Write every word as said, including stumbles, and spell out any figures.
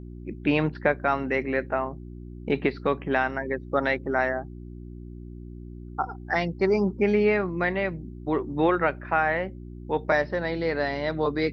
Teams का काम देख लेता हूँ, ये किसको खिलाना किसको नहीं खिलाया। एंकरिंग के लिए मैंने बो- बोल रखा है, वो पैसे नहीं ले रहे हैं, वो भी एक